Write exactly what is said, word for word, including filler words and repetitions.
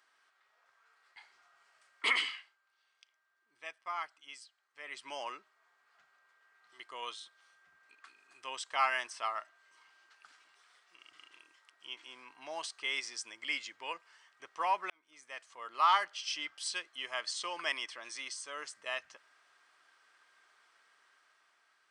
That part is very small because those currents are in, in most cases negligible. The problem is that for large chips you have so many transistors that